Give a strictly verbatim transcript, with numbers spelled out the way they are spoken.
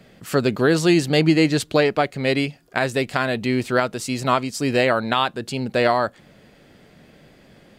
For the Grizzlies, maybe they just play it by committee, as they kind of do throughout the season. Obviously, they are not the team that they are